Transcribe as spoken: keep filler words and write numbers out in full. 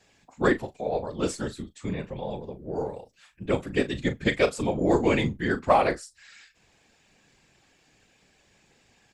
Grateful for all of our listeners who tune in from all over the world. And don't forget that you can pick up some award-winning beer products